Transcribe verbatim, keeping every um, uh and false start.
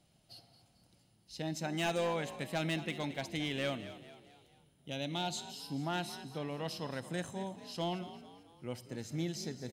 Se ha ensañado especialmente con Castilla y León, y además su más doloroso reflejo son los tres mil setecientos